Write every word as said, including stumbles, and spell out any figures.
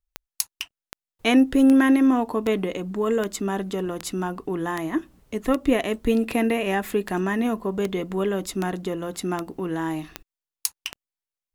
En piny mane ma ok obedo e bwo loch mar joloch mag Ulaya? Ethiopia e piny kende e Afrika mane ok obedo e bwo loch mar joloch mag Ulaya.